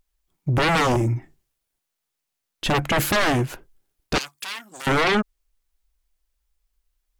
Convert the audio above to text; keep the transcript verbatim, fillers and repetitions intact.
Bullying. Chapter five. Doctor Lore